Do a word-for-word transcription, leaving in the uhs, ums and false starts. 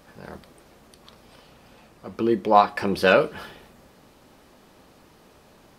Our, our bleed block comes out.